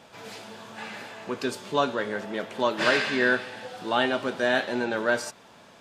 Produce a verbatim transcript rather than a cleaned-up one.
with this plug right here. There's going to be a plug right here, line up with that, and then the rest